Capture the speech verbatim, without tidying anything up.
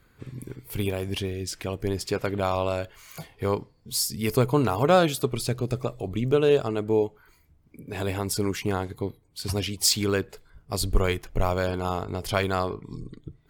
freerideri, skialpinisti a tak dále. Jo, je to jako náhoda, že to prostě jako takhle oblíbili, anebo Helly Hansen už nějak jako se snaží cílit a zbrojit právě na, na třeba i na